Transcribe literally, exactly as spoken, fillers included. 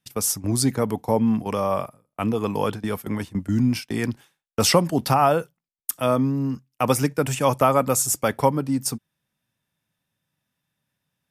was Musiker bekommen oder andere Leute, die auf irgendwelchen Bühnen stehen. Das ist schon brutal. Ähm, aber es liegt natürlich auch daran, dass es bei Comedy zum